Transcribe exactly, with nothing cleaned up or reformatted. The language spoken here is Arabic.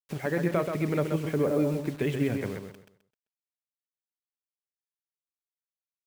الحاجات دي تعرف تجيب منها فلوس حلوه قوي وممكن تعيش بيها كمان.